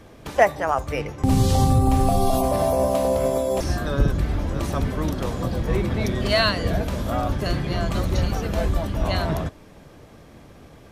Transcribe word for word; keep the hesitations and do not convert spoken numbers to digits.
Cevap verin. Some fruit or whatever. Yeah, yeah, no cheese. Yeah.